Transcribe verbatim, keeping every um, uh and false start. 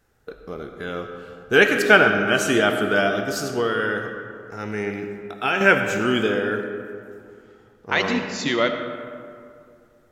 Let it go. Then it gets kind of messy after that. Like this is where, I mean, I have Drew there. Um, I do too. I